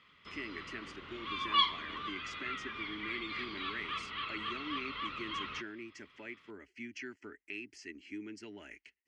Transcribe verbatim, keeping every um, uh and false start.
King attempts to build his empire at the expense of the remaining human race. A young ape begins a journey to fight for a future for apes and humans alike.